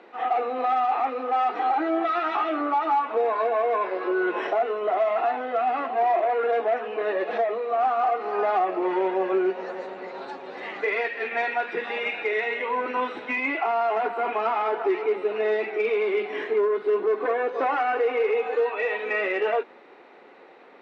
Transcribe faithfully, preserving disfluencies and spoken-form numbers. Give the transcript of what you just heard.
আল্লাহ আল্লাহ আল্লাহ আল্লাহ বল, আল্লাহ আল্লাহ বল বন্দে, আল্লাহ আল্লাহ বল। पेट में मछली के यूनुस की आसमात किसने की, यूसुफ को तारीख में मेरा